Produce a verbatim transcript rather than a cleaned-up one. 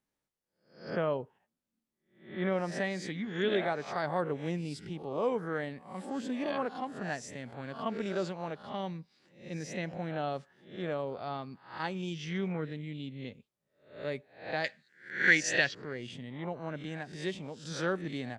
So, you know what I'm saying? So you really got to try hard to win these people over. And unfortunately, you don't want to come from that standpoint. A company doesn't want to come in the standpoint of, you know, um, I need you more than you need me. Like, that creates desperation. And you don't want to be in that position. You don't deserve to be in that